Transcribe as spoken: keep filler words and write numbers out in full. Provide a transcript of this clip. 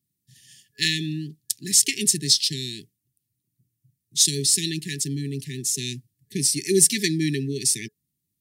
Um, let's get into this chart. So sun in Cancer, moon in Cancer, because it was giving moon and water sign.